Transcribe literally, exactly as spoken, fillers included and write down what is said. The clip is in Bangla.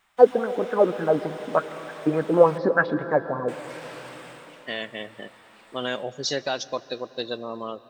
Alcuni কোথাও দেখতে লাগছে বাট যেহেতু অফিসের কাজটা ঠিকঠাক করা হয়। হ্যাঁ হ্যাঁ হ্যাঁ, মানে অফিসের কাজ করতে করতে যেন আমার